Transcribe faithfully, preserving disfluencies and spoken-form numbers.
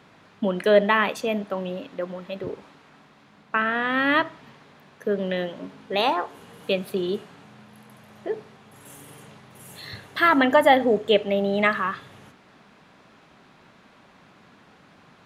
หมุนเกินได้เช่นตรงนี้เดี๋ยวหมุนให้ดูปั๊บครึ่งหนึ่งแล้วเปลี่ยนสีภาพมันก็จะถูกเก็บในนี้นะคะ